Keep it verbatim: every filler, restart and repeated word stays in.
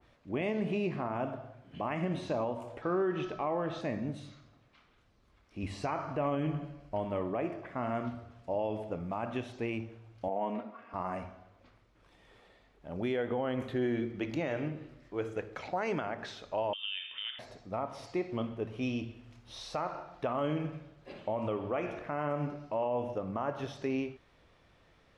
when he had by himself purged our sins, he sat down on the right hand of the Majesty on high. And we are going to begin with the climax of that statement, that he sat down on the right hand of the Majesty.